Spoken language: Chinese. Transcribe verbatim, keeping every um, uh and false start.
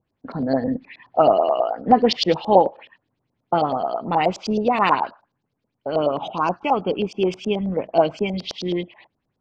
可能呃那个时候呃马来西亚呃华教的一些先人呃先师